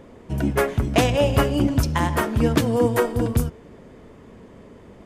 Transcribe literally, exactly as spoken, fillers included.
and I'm yours.